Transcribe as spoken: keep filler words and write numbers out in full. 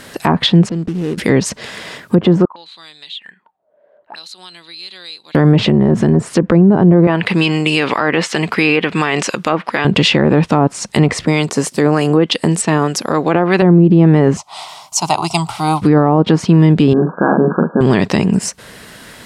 actions and behaviors, which is the goal for our mission. I also want to reiterate what our mission is, and it's to bring the underground community of artists and creative minds above ground to share their thoughts and experiences through language and sounds, or whatever their medium is, so that we can prove we are all just human beings striving for similar things.